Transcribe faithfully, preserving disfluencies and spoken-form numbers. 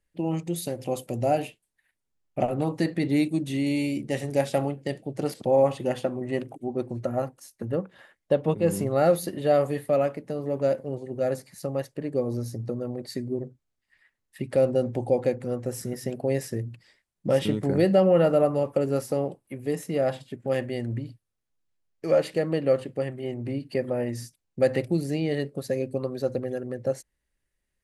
longe do centro a hospedagem, para não ter perigo de, de a gente gastar muito tempo com transporte, gastar muito dinheiro com Uber, com táxi, entendeu? Até porque, assim, Uhum. lá eu se- já ouvi falar que tem uns, lugar, uns lugares que são mais perigosos, assim, então não é muito seguro ficar andando por qualquer canto, assim, sem conhecer. Mas, Sim, tipo, cara. vê dar uma olhada lá na localização e vê se acha, tipo, um Airbnb. Eu acho que é melhor, tipo, um Airbnb, que é mais... Vai ter cozinha, a gente consegue economizar também na alimentação.